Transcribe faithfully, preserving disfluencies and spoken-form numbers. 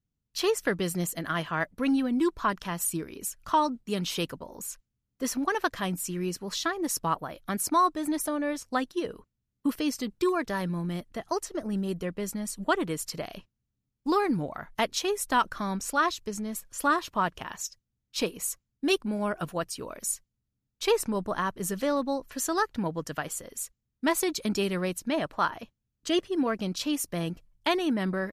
Chase for Business and iHeart bring you a new podcast series called The Unshakables. This one-of-a-kind series will shine the spotlight on small business owners like you who faced a do-or-die moment that ultimately made their business what it is today. Learn more at chase.com slash business slash podcast. Chase, make more of what's yours. Chase mobile app is available for select mobile devices. Message and data rates may apply. J P Morgan Chase Bank, N A member